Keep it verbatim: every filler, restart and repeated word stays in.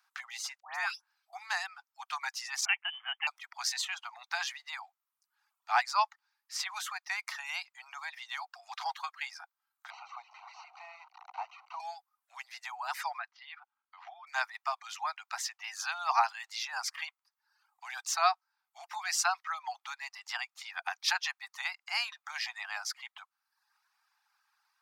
publicitaire ou même automatiser certaines étapes du processus de montage vidéo. Par exemple, si vous souhaitez créer une nouvelle vidéo pour votre entreprise, que ce soit une publicité, un tuto ou une vidéo informative, vous n'avez pas besoin de passer des heures à rédiger un script. Au lieu de ça, vous pouvez simplement donner des directives à ChatGPT et il peut générer un script.